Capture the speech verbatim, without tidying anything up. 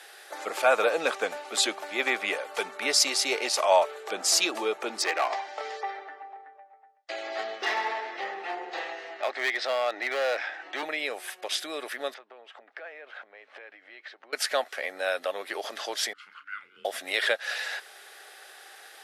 Vir verdere inligting besoek w w w punt b c c s a punt co punt z a. Elke week is daar 'n nuwe dominee of pastoor of iemand wat by ons kom kuier met uh, die week se boodskap en uh, dan ook die oggendgodsdienst half nege.